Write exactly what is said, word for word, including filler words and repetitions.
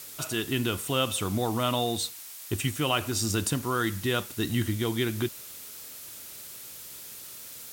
it into flips or more rentals. If you feel like this is a temporary dip that you could go get a good